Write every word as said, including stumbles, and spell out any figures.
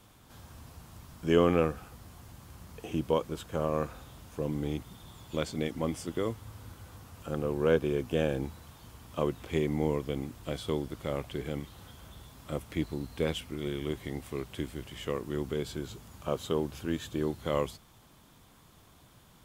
The owner, he bought this car from me less than eight months ago, and already again I would pay more than I sold the car to him. I have people desperately looking for two fifty short wheelbases. I've sold three steel cars.